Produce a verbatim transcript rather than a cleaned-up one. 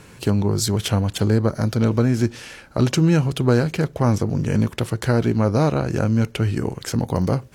Kiongozi wa chama cha Labour Anthony Albanese alitumia hotuba yake ya kwanza bungeni kutafakari madhara ya mioto hiyo, akisema kwamba